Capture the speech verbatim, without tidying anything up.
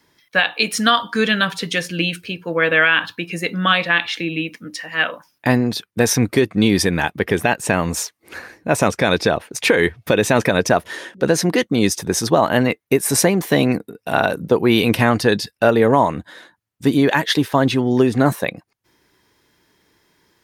that it's not good enough to just leave people where they're at, because it might actually lead them to hell. And there's some good news in that, because that sounds that sounds kind of tough. It's true, but it sounds kind of tough. But there's some good news to this as well. And it, it's the same thing uh, that we encountered earlier on, that you actually find you will lose nothing.